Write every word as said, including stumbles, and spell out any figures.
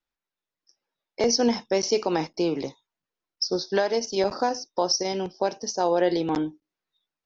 Es una especie comestible; sus flores y hojas poseen un fuerte sabor a limón.